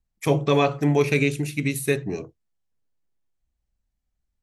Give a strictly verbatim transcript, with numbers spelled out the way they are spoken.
Çok da vaktim boşa geçmiş gibi hissetmiyorum.